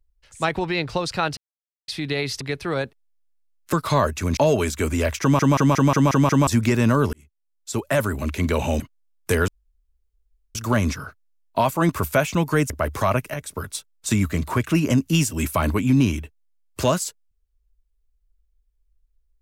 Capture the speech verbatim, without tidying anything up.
Mike will be in close contact the next few days to get through it. For CARD to always go the extra mile to get in early so everyone can go home. There's Grainger, offering professional grades by product experts so you can quickly and easily find what you need. Plus,